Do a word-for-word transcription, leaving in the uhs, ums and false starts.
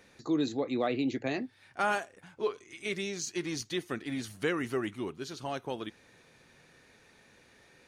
Good as what you ate in Japan? Uh, look, it is, it is different. It is very, very good. This is high quality.